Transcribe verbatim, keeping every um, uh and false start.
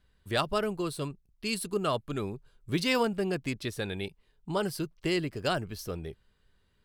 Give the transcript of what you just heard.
వ్యాపారం కోసం తీసుకున్న అప్పును విజయవంతంగా తీర్చేసానని మనసు తేలికగా అనిపిస్తోంది.